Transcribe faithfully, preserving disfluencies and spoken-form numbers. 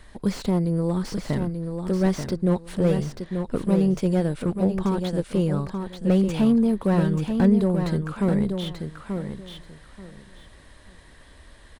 Withstanding the loss of him, the rest did not flee, but running together from all parts of the field, maintained their ground with undaunted courage.